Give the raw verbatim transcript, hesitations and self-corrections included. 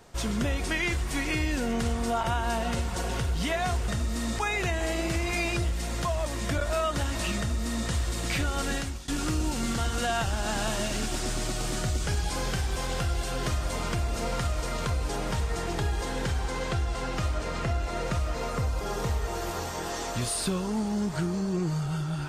To make me feel alive. Yeah, waiting for a girl like you coming to my life. You're so good.